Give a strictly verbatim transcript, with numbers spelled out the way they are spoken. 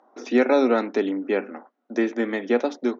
Cierra durante el invierno, desde mediados de